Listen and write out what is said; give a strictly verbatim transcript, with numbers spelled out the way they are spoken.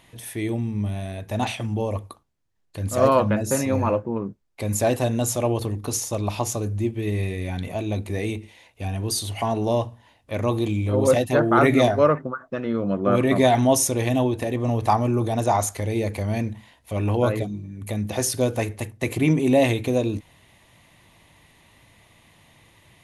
في يوم آه، تنحي مبارك. كان ساعتها اه كان تاني الناس يوم على طول. كان ساعتها الناس ربطوا القصة اللي حصلت دي ب... يعني قال لك ده ايه. يعني بص سبحان الله. الراجل هو وساعتها شاف عزل ورجع مبارك ومات تاني يوم، الله ورجع يرحمه. مصر هنا وتقريبا واتعمل له جنازة عسكرية كمان. فاللي هو ايوه. كان كان تحس كده تك- تك- تكريم إلهي كده.